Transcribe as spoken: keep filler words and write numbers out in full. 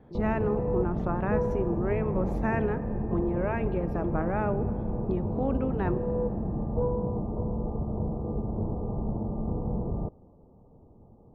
Njano kuna farasi mrembo sana mwenye rangi ya zambarau, nyekundu na